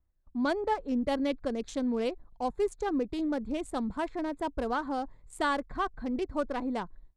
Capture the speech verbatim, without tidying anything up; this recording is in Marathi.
मंद इंटरनेट कनेक्शनमुळे ऑफिसच्या मीटिंगमध्ये संभाषणाचा प्रवाह सारखा खंडित होत राहिला